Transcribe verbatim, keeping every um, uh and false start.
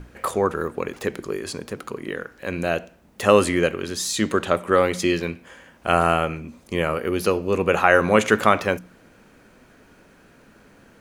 a quarter of what it typically is in a typical year. And that tells you that it was a super tough growing season. Um, you know, it was a little bit higher moisture content.